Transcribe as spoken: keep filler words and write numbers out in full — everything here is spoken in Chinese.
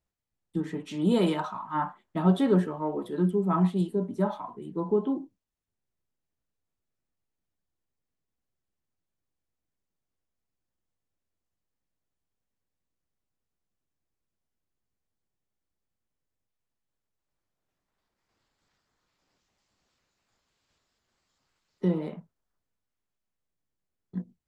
就是职业也好啊，然后这个时候我觉得租房是一个比较好的一个过渡。对，